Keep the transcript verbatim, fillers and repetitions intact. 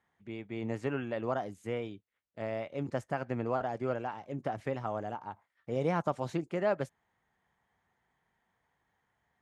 بي- بينزلوا ال- الورق ازاي، آه، امتى استخدم الورقه دي ولا لا، امتى اقفلها ولا لا. هي ليها تفاصيل كده بس.